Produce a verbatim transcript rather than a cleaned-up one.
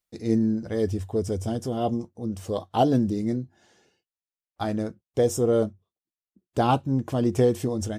in relativ kurzer Zeit zu haben und vor allen Dingen eine bessere Datenqualität für unsere